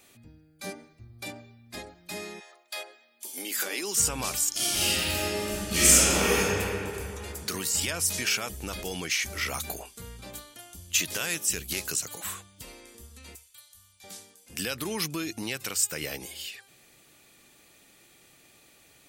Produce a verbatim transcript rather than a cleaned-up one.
Михаил Самарский. Друзья спешат на помощь Жаку. Читает Сергей Казаков. Для дружбы нет расстояний.